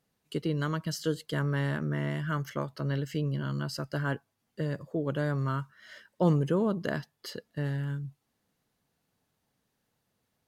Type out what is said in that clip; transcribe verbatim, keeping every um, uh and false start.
innan. Man kan stryka med, med handflatan eller fingrarna så att det här eh, hårda ömma området eh,